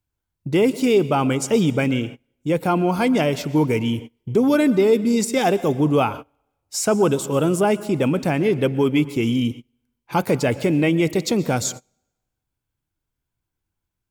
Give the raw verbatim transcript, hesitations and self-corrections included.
Da yake ba mai tsayi ba ne, ya kamo hanya ya shigo gari, duk wurin da ya bi sai a riƙa guduwa, saboda tsoron zaki da mutane da dabbobi ke yi, haka jakin nan ya ta cin kasu.